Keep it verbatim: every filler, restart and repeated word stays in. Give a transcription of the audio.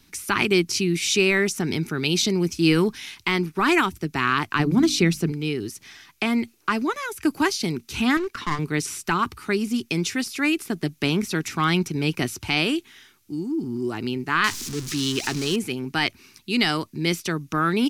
excited to share some information with you. And right off the bat, I want to share some news. And I want to ask a question. Can Congress stop crazy interest rates that the banks are trying to make us pay? Ooh, I mean, that would be amazing. But, you know, Mister Bernie